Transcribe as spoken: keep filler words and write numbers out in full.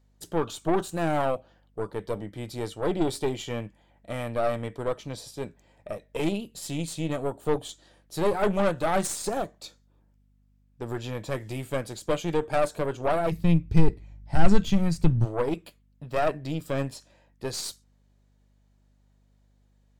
Sports, Sports Now, work at W P T S radio station, and I am a production assistant at A C C Network. Folks, today I want to dissect the Virginia Tech defense, especially their pass coverage, why I think Pitt has a chance to break that defense despite